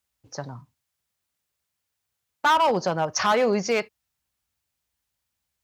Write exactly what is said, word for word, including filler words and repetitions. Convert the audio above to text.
있잖아. 따라오잖아. 자유의지에